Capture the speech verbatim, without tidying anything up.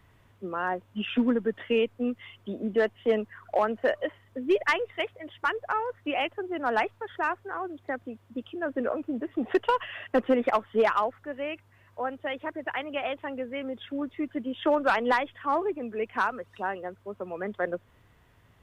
mal die Schule betreten, die i-Dötzchen. Und äh, es sieht eigentlich recht entspannt aus. Die Eltern sehen noch leicht verschlafen aus. Ich glaube, die, die Kinder sind irgendwie ein bisschen fitter. Natürlich auch sehr aufgeregt. Und äh, ich habe jetzt einige Eltern gesehen mit Schultüte, die schon so einen leicht traurigen Blick haben. Ist klar, ein ganz großer Moment, wenn das